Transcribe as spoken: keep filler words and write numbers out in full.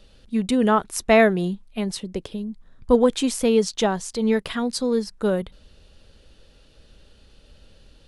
"You do not spare me," answered the king, "but what you say is just, and your counsel is good."